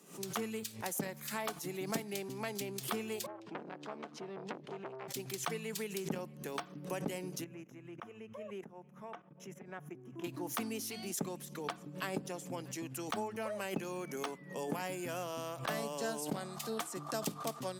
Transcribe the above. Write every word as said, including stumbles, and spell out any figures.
Jilly, I said hi Jilly, my name, my name Killy. Man, I come chillin' with Killy. I think it's really, really dope, dope. But then Jilly, Jilly, Killy, Killy, hope, hope. She said, "Na fifty K, go finish it, the scope, scope." I just want you to hold on my dodo. Oh, why, oh, oh. I just want to sit up, up on